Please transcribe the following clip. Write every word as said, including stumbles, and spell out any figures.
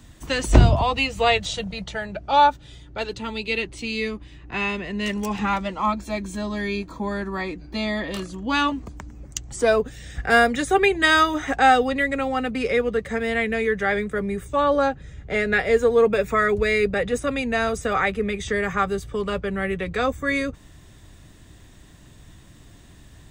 This, so all these lights should be turned off by the time we get it to you, um, and then we'll have an aux auxiliary cord right there as well. So um, just let me know uh, when you're going to want to be able to come in. I know you're driving from Eufaula, and that is a little bit far away, but just let me know so I can make sure to have this pulled up and ready to go for you.